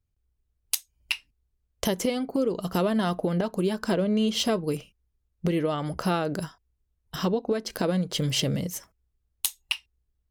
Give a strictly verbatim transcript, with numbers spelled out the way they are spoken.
Tatenkuru akaba nakunda kurya karo n'ishabwe buri rwa mukaaga ahabw'okuba kikaba nikimushemeza.